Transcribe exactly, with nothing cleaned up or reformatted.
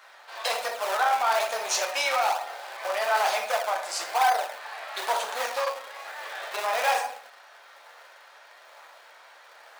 este programa, esta iniciativa, poner a la gente a participar y por supuesto de manera